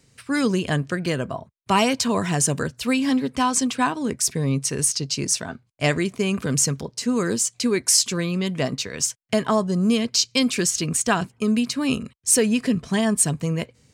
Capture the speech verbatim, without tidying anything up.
Truly unforgettable. Viator has over three hundred thousand travel experiences to choose from. Everything from simple tours to extreme adventures and all the niche, interesting stuff in between. So you can plan something that